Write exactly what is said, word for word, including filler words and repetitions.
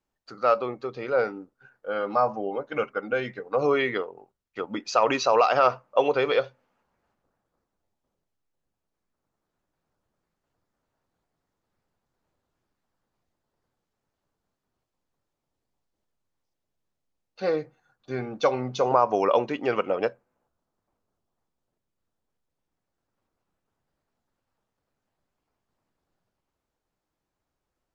Thực ra tôi tôi thấy là ờ, Marvel mấy cái đợt gần đây kiểu nó hơi kiểu kiểu bị xáo đi xáo lại ha, ông có thấy vậy không? Thế thì trong trong Marvel là ông thích nhân vật nào nhất?